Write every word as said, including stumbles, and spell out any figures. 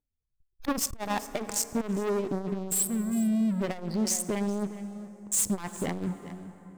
Atmosfera eksploduje i jest wyrazistym smakiem.